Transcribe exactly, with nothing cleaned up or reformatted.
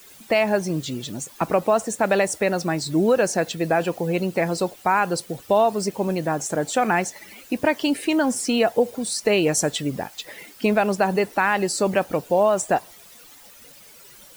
Terras indígenas. A proposta estabelece penas mais duras se a atividade ocorrer em terras ocupadas por povos e comunidades tradicionais e para quem financia ou custeia essa atividade. Quem vai nos dar detalhes sobre a proposta